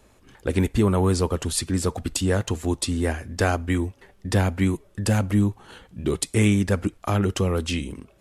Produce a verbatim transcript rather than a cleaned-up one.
Lakini pia unaweza ukatusikiliza kupitia tovuti ya double-u double-u double-u dot a w r dot org.